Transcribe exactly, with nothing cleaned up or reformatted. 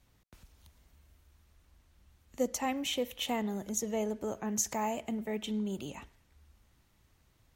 The Time Shift channel is available on Sky and Virgin Media.